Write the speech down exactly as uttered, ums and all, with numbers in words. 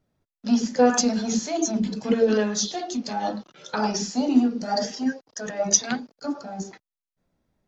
Війська чингісидів підкорили не лише Китай, але й Сирію, Персію, Туреччину, Кавказ.